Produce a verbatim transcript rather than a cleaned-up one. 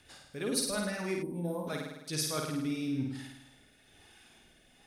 But it was fun, man. We, you know, like just fucking being